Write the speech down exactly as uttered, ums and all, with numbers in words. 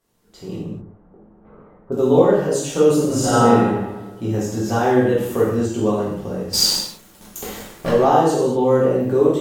For the Lord has chosen Zion, he has desired it for his dwelling place. Arise, O Lord, and go to